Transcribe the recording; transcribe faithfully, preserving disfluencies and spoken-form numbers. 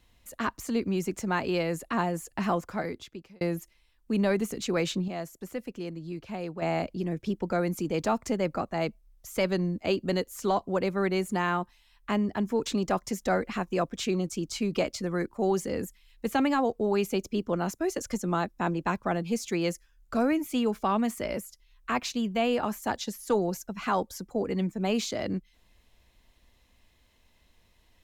It's absolute music to my ears as a health coach, because we know the situation here, specifically in the U K, where, you know, people go and see their doctor, they've got their seven, eight minute slot, whatever it is now. And unfortunately, doctors don't have the opportunity to get to the root causes. But something I will always say to people, and I suppose it's because of my family background and history, is go and see your pharmacist. Actually, they are such a source of help, support, and information.